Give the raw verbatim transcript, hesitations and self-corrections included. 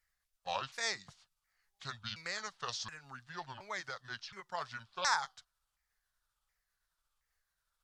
by faith, can be manifested and revealed in a way that makes you a prodigy. In fact,